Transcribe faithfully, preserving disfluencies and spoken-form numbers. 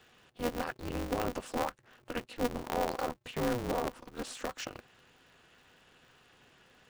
He had not eaten one of the flock, but had killed them all out of pure love of destruction.